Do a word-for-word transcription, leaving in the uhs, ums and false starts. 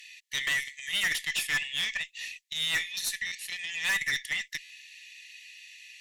que é meio ruim, eu estou de fé no Umbra, e eu uso o servidor de forma online, gratuita.